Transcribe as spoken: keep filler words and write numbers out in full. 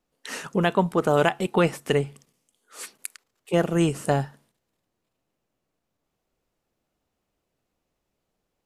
Una computadora ecuestre. Qué risa.